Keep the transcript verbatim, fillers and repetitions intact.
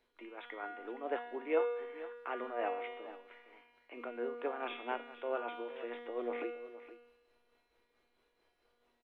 que van del uno de julio al uno de agosto. En Conde Duque van a sonar todas las voces, todos los ritmos.